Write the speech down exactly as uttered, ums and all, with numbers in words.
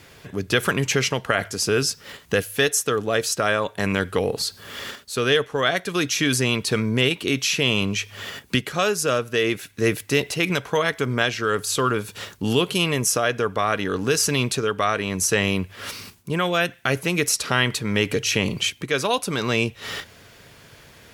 with different nutritional practices that fits their lifestyle and their goals. So they are proactively choosing to make a change because of they've they've d- taken the proactive measure of sort of looking inside their body or listening to their body and saying, you know what, I think it's time to make a change. Because ultimately,